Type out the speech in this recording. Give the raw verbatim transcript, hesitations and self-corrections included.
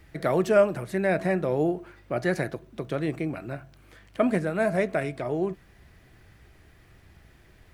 九章頭先咧聽到或者一齊讀讀咗呢段經文啦。咁其實咧喺第九